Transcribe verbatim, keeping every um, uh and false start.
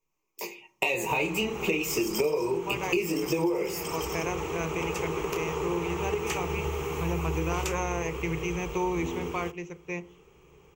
As hiding places go, it isn't the worst. और para selling कर सकते हैं, तो ये सारी भी काफ़ी मतलब मज़ेदार एक्टिविटीज़ हैं, तो इसमें पार्ट ले सकते हैं।